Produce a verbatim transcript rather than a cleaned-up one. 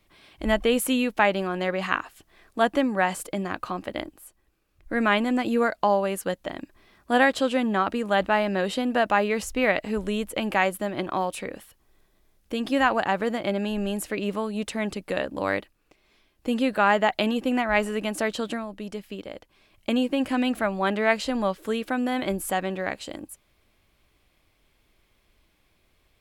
and that they see you fighting on their behalf. Let them rest in that confidence. Remind them that you are always with them. Let our children not be led by emotion, but by your Spirit, who leads and guides them in all truth. Thank you that whatever the enemy means for evil, you turn to good, Lord. Thank you, God, that anything that rises against our children will be defeated. Anything coming from one direction will flee from them in seven directions.